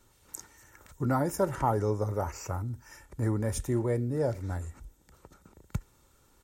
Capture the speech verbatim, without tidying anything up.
Wnaeth yr haul ddod allan neu wnest ti wenu arna i?